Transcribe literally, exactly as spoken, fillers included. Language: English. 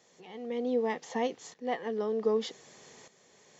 and many websites, let alone go sh-